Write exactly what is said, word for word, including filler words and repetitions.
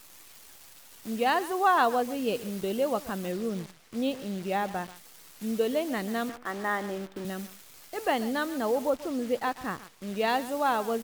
Nduazewa a wɔdze yɛ ndole wɔ Cameroon nye nduaba. Ndole na nam anaa nantwinam. Ebɛn nam na wobotum dze aka nduazewa a wɔdze